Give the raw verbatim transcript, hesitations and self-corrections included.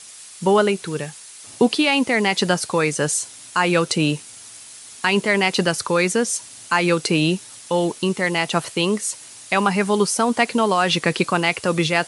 Boa leitura. O que é a Internet das Coisas, I O T? A Internet das Coisas, I O T, ou Internet of Things, é uma revolução tecnológica que conecta objetos